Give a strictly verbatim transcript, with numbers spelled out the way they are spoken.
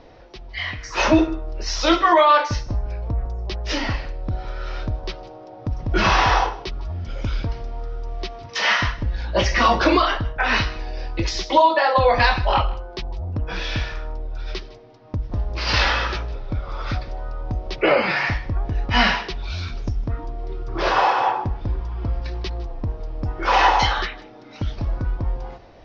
Super rocks. Let's go, come on. Explode that lower half up.